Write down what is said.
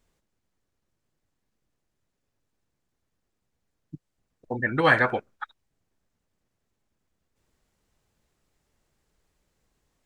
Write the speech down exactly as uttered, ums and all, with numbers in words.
ผมเห็นด้วยครับผม